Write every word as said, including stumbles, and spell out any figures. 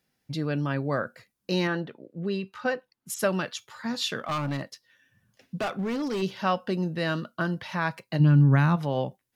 doing my work. And we put so much pressure on it, but really helping them unpack and unravel